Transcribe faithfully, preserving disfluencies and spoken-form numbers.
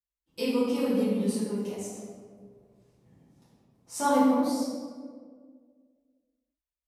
évoquée au début de ce podcast. Sans réponse,